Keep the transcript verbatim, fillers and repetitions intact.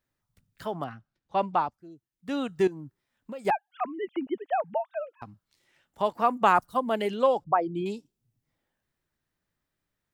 เข้ามาความบาปคือดื้อดึงไม่อยากทำในสิ่งที่พระเจ้าบอกให้เราทำพอความบาปเข้ามาในโลกใบนี้